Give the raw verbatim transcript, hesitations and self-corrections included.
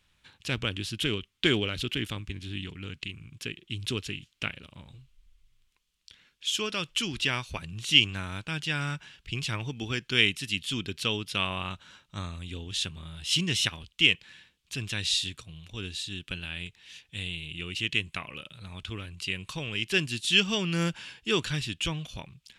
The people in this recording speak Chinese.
再不然就是最有对我来说最方便的就是有乐町这银座这一带了哦。说到住家环境啊，大家平常会不会对自己住的周遭啊，呃、有什么新的小店正在施工，或者是本来诶有一些店倒了，然后突然间空了一阵子之后呢，又开始装潢，